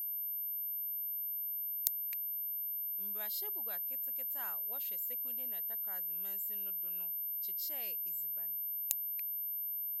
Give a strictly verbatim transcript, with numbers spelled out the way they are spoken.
Mmarahyɛbagua ketekete a wɔhwɛ sekunda ne takoradi mansin no do no kyekyɛɛ edziban.